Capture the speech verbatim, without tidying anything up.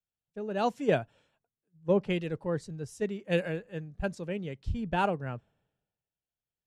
Philadelphia, located, of course, in the city, uh, in Pennsylvania, key battleground.